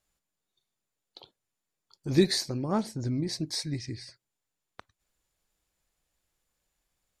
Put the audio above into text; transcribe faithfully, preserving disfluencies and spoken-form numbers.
Deg-s temɣart d mmi-s n teslit-is.